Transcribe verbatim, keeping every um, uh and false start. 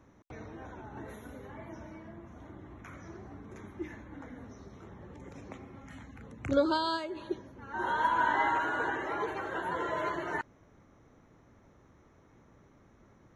Hello, hi. Hi.